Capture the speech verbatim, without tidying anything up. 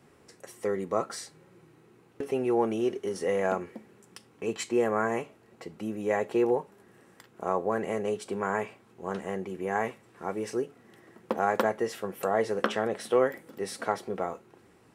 thirty bucks. The thing you will need is a um, H D M I to D V I cable. Uh, one end H D M I, one end D V I, obviously. Uh, I got this from Fry's Electronics Store. This cost me about